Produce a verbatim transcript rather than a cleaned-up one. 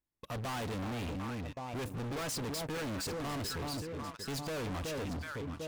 Abide in me, with the blessed experience it promises, is very much different.